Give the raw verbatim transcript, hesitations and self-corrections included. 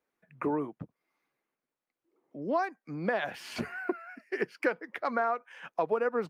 group. What mess is going to come out of whatever's